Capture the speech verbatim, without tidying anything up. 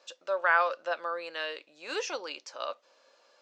the route that Marina usually took.